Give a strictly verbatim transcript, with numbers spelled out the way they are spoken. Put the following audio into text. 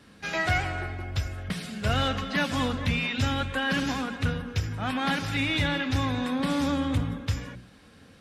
লজ্জাবতী লতার মতো আমার প্রিয়ার মন।